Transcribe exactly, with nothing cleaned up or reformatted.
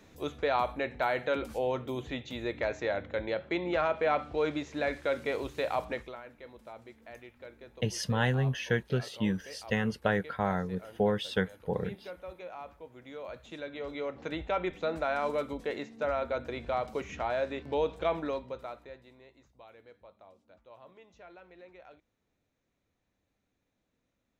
उस पर आपने टाइटल और दूसरी चीज़ें कैसे ऐड करनी है। पिन यहाँ पे आप कोई भी सिलेक्ट करके उसे अपने क्लाइंट के मुताबिक एडिट करके तो A smiling shirtless youth stands by a car with four surfboards. करता हूँ कि आपको वीडियो अच्छी लगी होगी और तरीका भी पसंद आया होगा, क्योंकि इस तरह का तरीका आपको शायद ही बहुत कम लोग बताते हैं जिन्हें इस बारे में पता होता है। तो हम इंशाल्लाह मिलेंगे।